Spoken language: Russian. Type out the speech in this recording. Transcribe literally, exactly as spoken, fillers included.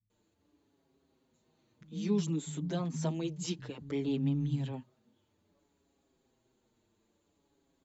Южный Судан — самое дикое племя мира.